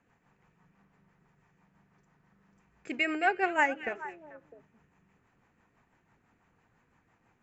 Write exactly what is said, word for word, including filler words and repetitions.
Тебе много лайков?